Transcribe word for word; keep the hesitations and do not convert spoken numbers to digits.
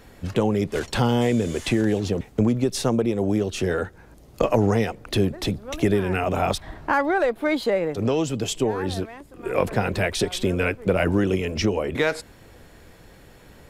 donate their time and materials, you know, and we'd get somebody in a wheelchair a ramp to, to get in and out of the house. I really appreciate it. And those were the stories of Contact sixteen that I, that I really enjoyed.